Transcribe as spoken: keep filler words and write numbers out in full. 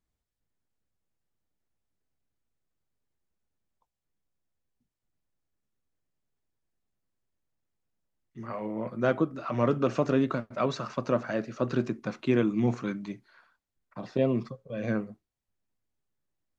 ما هو ده كنت مريت بالفترة دي، كانت أوسخ فترة في حياتي، فترة التفكير المفرط دي، حرفيا فترة إهانة.